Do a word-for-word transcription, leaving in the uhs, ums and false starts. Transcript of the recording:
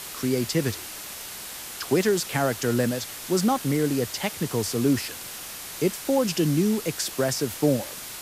creativity. Twitter's character limit was not merely a technical solution. It forged a new expressive form,